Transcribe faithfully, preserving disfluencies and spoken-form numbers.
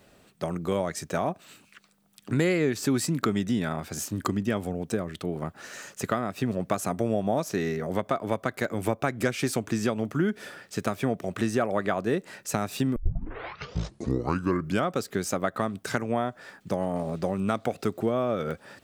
dans le gore, et cetera. Mais c'est aussi une comédie, hein. Enfin, c'est une comédie involontaire, je trouve. Hein. C'est quand même un film où on passe un bon moment. C'est, on va pas, on va pas, on va pas gâcher son plaisir non plus. C'est un film où on prend plaisir à le regarder. C'est un film qu'on rigole bien parce que ça va quand même très loin dans, dans le n'importe quoi. Euh,